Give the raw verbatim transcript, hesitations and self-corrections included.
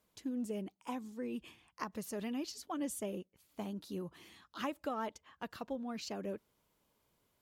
tunes in every episode. And I just want to say thank you. I've got a couple more shout outs